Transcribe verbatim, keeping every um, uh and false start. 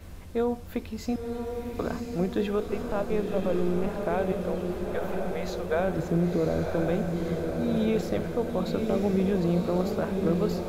Eu fiquei sem lugar. Muitos de vocês sabem, eu trabalho no mercado, então eu fico meio sugado, sem muito horário também. E sempre que eu posso eu trago um videozinho pra mostrar pra vocês.